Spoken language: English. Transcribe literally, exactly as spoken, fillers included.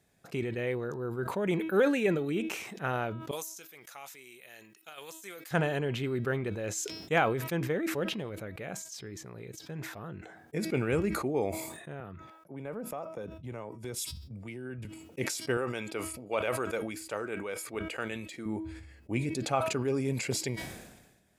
Today we're we're recording early in the week, uh, both sipping coffee, and uh, we'll see what kind of energy we bring to this. Yeah, we've been very fortunate with our guests recently. It's been fun. It's been really cool. Yeah. We never thought that, you know, this weird experiment of whatever that we started with would turn into, we get to talk to really interesting